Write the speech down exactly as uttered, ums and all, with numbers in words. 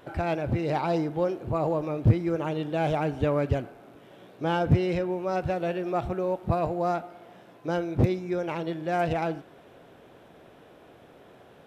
كان فيه عيب فهو منفي عن الله عز وجل، ما فيه مماثلة للمخلوق فهو منفي عن الله عز وجل.